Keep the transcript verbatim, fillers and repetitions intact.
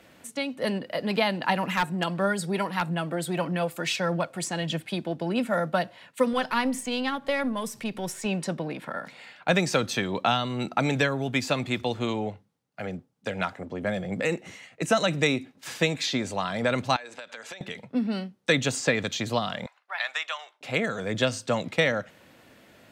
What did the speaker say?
And, and again, I don't have numbers. We don't have numbers. We don't know for sure what percentage of people believe her. But from what I'm seeing out there, most people seem to believe her. I think so too. Um, I mean, there will be some people who, I mean, they're not going to believe anything. And it's not like they think she's lying. That implies that they're thinking. Mm-hmm. They just say that she's lying. Right. And they don't care. They just don't care.